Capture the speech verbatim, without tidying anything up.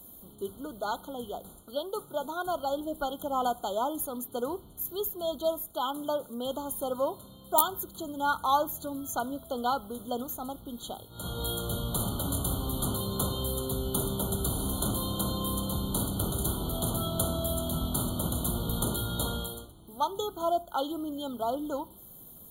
బిడ్లు దాఖలయ్యాయి. రెండు ప్రధాన రైల్వే పరికరాల తయారీ సంస్థలు స్విస్ మేజర్ స్టాండ్లర్ మేధా సర్వో, ఫ్రాన్స్ కు చెందిన ఆల్స్టోమ్ సంయుక్తంగా బిడ్లను సమర్పించాయి. వందే భారత్ అల్యూమినియం రైళ్లు